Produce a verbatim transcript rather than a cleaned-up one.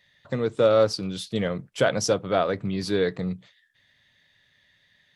with us and just, you know, chatting us up about like music and